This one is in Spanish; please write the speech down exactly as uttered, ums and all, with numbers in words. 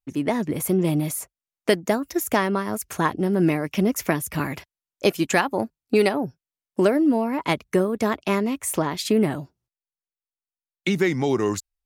inolvidables in Venice. The Delta SkyMiles Platinum American Express card. If you travel, you know. Learn more at go.amex slash you know. eBay Motors